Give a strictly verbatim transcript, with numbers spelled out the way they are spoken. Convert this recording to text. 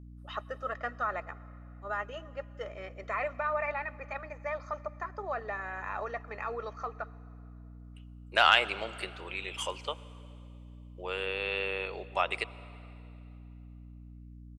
وحطيته ركنته على جنب. وبعدين جبت آه، انت عارف بقى ورق العنب بيتعمل ازاي الخلطه بتاعته، ولا اقول لك من اول الخلطه؟ لا عادي، ممكن تقولي لي الخلطة و... وبعد كده